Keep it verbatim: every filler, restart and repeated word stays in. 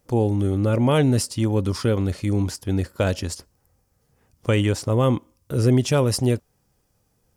полную нормальность его душевных и умственных качеств. По ее словам, замечалась некая